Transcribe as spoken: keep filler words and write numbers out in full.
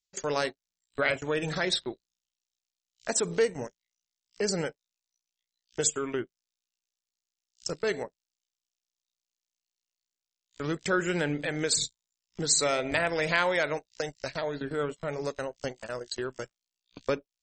for like graduating high school. That's a big one, isn't it, Mister Luke? It's a big one. Luke Turgeon and, and Miss Miss uh, Natalie Howie. I don't think the Howies are here. I was trying to look. I don't think Natalie's here, but but